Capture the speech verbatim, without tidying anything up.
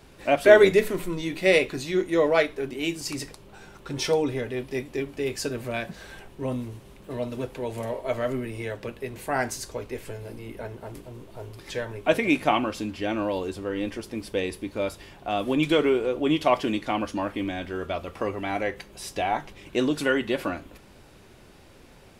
Absolutely. Very different from the U K, because you, you're right, the agencies control here. They, they, they, they sort of uh, run run the whip over, over everybody here, but in France it's quite different, and, and, and, and Germany. I think e-commerce in general is a very interesting space, because uh, when you go to uh, when you talk to an e-commerce marketing manager about the programmatic stack, it looks very different